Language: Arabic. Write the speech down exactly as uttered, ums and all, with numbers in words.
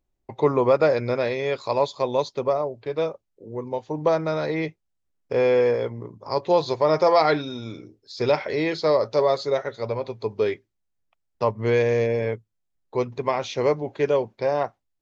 كله بدأ ان انا ايه خلاص خلصت بقى وكده، والمفروض بقى ان انا ايه آه، هتوظف انا تبع السلاح ايه، سواء تبع سلاح الخدمات الطبية. طب آه، كنت مع الشباب وكده وبتاع،